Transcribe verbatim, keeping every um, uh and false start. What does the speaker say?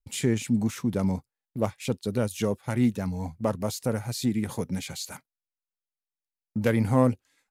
چشم گشودم و وحشت زده از جا پریدم و بر بستر حصیری خود نشستم. در این حال